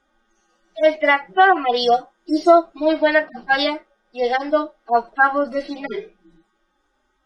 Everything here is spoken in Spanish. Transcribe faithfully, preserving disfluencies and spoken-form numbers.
El tractor amarillo hizo muy buena campaña, llegando a octavos de final.